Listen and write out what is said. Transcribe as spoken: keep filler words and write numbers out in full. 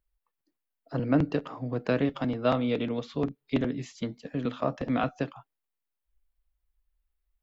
المنطق هو طريقة نظامية للوصول إلى الاستنتاج الخاطئ مع الثقة.